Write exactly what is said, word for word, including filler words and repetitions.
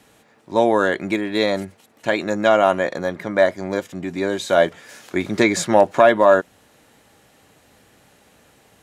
lower it and get it in, tighten the nut on it, and then come back and lift and do the other side. But you can take a small pry bar